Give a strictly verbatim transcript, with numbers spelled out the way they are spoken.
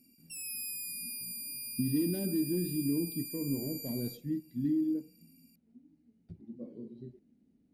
Il est l'un des deux îlots qui formeront par la suite l'île.